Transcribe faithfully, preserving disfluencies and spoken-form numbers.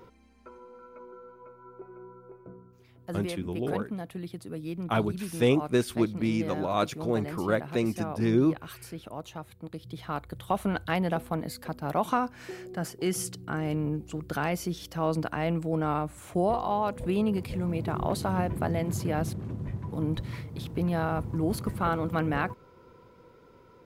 Also wir, wir könnten natürlich jetzt über jeden beliebigen Ort sprechen in der Region Valencia. Da hat es ja um die achtzig Ortschaften richtig hart getroffen. Eine davon ist Catarroja. Das ist ein so dreißigtausend Einwohner Vorort, wenige Kilometer außerhalb Valencias. Und ich bin ja losgefahren und man merkt,